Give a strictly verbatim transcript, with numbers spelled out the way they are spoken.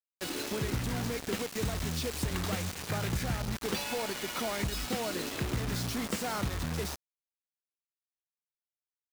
When they do make the whip, you like the chips ain't right. By the time you can afford it, the car ain't imported. In the streets, I'm in. It's